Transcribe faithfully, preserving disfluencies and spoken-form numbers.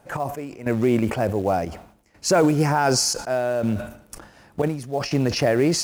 coffee in a really clever way. So he has, um, when he's washing the cherries,